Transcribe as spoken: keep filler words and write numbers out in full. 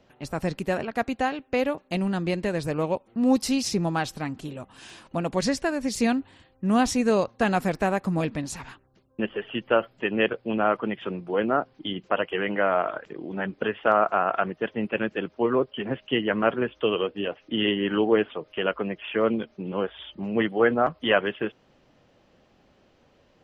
Está cerquita de la capital, pero en un ambiente, desde luego, muchísimo más tranquilo. Bueno, pues esta decisión no ha sido tan acertada como él pensaba. Necesitas tener una conexión buena y para que venga una empresa a, a meterse en Internet del pueblo tienes que llamarles todos los días. Y luego eso, que la conexión no es muy buena y a veces